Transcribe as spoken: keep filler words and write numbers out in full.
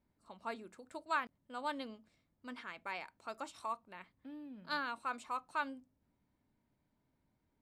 ของพลอยอยู่ทุกๆวันแล้ววันนึงมันหายไปอ่ะพลอยก็ช็อกนะอืมอ่าความช็อกความ